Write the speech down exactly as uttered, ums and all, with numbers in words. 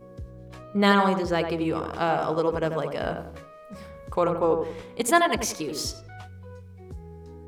not only does that give you a, a little bit of like a quote unquote, it's not an excuse.